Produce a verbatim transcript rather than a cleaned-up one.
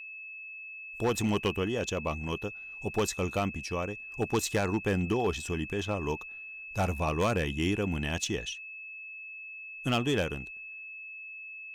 Poți mototoli acea bancnotă, o poți călca în picioare, o poți chiar rupe în două și să o lipești la loc, dar valoarea ei rămâne aceeași. În al doilea rând,